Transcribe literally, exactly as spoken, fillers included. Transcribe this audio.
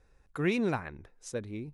"Greenland," said he.